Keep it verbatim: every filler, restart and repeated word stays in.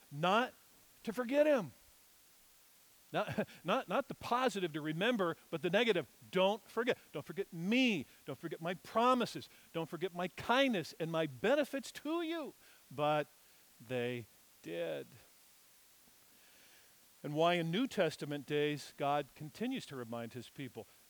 not to forget him. Not, not, not the positive to remember, but the negative. Don't forget. Don't forget me. Don't forget my promises. Don't forget my kindness and my benefits to you. But they did. And why in New Testament days God continues to remind his people,